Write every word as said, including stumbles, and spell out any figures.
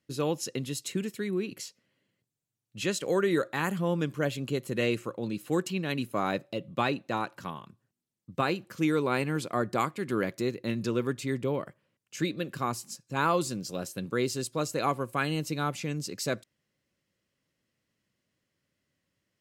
results in just two to three weeks. Just order your at-home impression kit today for only fourteen ninety-five at Byte dot com. Byte clear liners are doctor-directed and delivered to your door. Treatment costs thousands less than braces, plus they offer financing options, except